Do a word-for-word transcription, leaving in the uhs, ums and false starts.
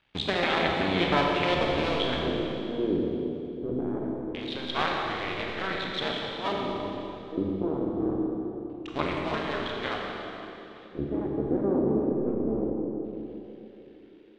twenty-four years ago.